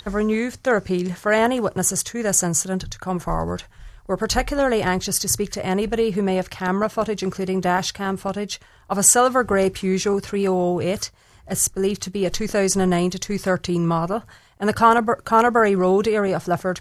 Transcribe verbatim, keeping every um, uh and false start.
have renewed their appeal for any witnesses to this incident to come forward. We're particularly anxious to speak to anybody who may have camera footage, including dash cam footage, of a silver grey Peugeot three thousand eight. It's believed to be a two thousand nine to two thousand thirteen model in the Conor- Connerbury Road area of Lifford,